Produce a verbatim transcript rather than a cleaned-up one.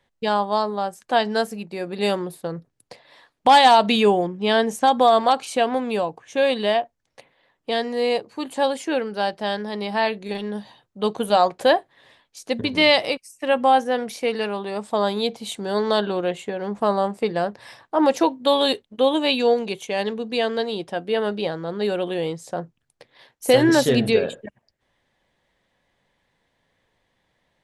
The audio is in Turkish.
Ya vallahi staj nasıl gidiyor biliyor musun? Bayağı bir yoğun. Yani sabahım akşamım yok. Şöyle yani full çalışıyorum zaten hani her gün dokuz altı. İşte Hı bir de hı. ekstra bazen bir şeyler oluyor falan yetişmiyor. Onlarla uğraşıyorum falan filan. Ama çok dolu dolu ve yoğun geçiyor. Yani bu bir yandan iyi tabii ama bir yandan da yoruluyor insan. Sen Senin iş nasıl gidiyor yerinde işte?